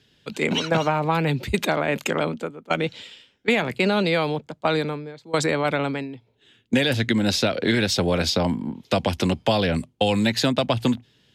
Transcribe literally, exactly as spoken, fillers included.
mutta ne on vähän vanhempia tällä hetkellä, mutta tota, niin vieläkin on joo, mutta paljon on myös vuosien varrella mennyt. neljässäkymmenessä yhdessä vuodessa on tapahtunut paljon. Onneksi on tapahtunut